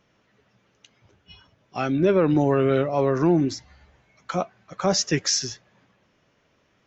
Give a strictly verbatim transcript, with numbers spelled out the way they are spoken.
I'm never more aware our room's acoustics